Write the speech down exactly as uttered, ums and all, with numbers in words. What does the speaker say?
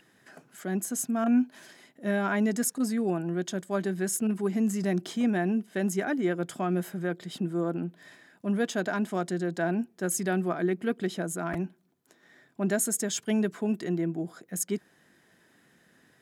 Francis Mann, äh, eine Diskussion. Richard wollte wissen, wohin sie denn kämen, wenn sie alle ihre Träume verwirklichen würden. Und Richard antwortete dann, dass sie dann wohl alle glücklicher seien. Und das ist der springende Punkt in dem Buch. Es geht